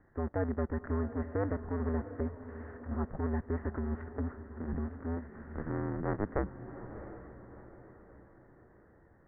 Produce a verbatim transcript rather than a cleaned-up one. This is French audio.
Dans le tas du Bataclan et Bruxelles, d'apprendre la paix. Pour apprendre la paix, ça commence où? Ça commence où? Dans le